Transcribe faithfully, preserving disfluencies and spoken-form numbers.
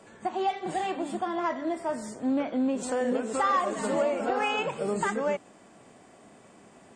تحية للمغرب وشكرا على هذا الميساج الميساج زوين زوين